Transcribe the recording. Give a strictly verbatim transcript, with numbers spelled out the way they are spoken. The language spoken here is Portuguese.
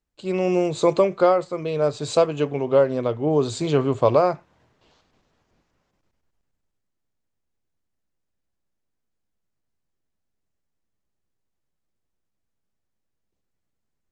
que não, não são tão caros também lá. Você sabe de algum lugar em Alagoas, assim, já ouviu falar?